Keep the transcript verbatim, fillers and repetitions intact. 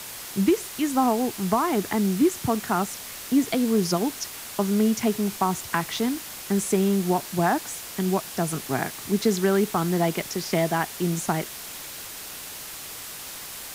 This is the whole vibe, and this podcast is a result of me taking fast action and seeing what works and what doesn't work, which is really fun that I get to share that insight